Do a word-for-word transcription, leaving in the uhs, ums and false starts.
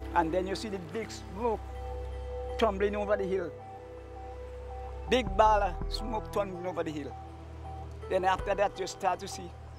And then you see the big smoke tumbling over the hill. Big ball of smoke tumbling over the hill. Then after that you start to see